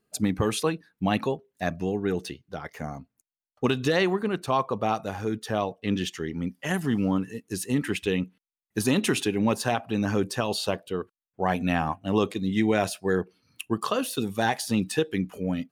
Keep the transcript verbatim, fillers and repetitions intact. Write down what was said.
to me personally, Michael at bull realty dot com. Well, today we're going to talk about the hotel industry. I mean, everyone is interesting, is interested in what's happening in the hotel sector right now. Now, look, in the U S, where we're close to the vaccine tipping point,